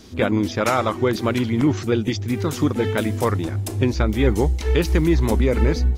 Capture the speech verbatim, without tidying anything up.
que anunciará a la juez Marilyn Uff del Distrito Sur de California, en San Diego, este mismo viernes,